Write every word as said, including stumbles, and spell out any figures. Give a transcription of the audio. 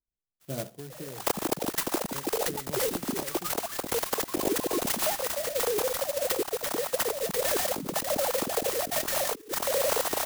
Tá, por quê? Porque você quer...